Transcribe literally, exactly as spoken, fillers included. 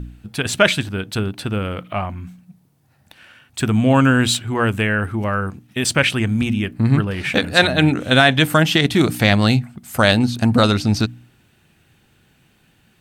to, especially to the to to the um, to the mourners who are there, who are especially immediate mm-hmm. relations. And, and, and and I differentiate too: family, friends, and brothers and sisters.